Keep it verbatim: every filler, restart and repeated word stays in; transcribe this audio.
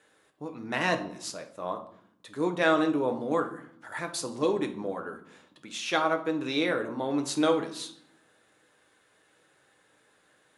What madness, I thought, to go down into a mortar, perhaps a loaded mortar, to be shot up into the air at a moment's notice.